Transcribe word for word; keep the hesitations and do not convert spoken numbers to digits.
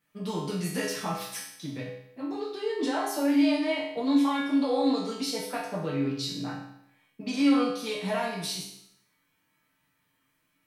Durdu biz de çarptık gibi. Ya bunu duyunca söyleyene onun farkında olmadığı bir şefkat kabarıyor içimden. Biliyorum ki herhangi bir şey